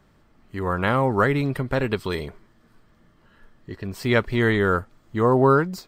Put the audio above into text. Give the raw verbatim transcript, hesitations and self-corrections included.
You are now writing competitively. You can see up here your, your words,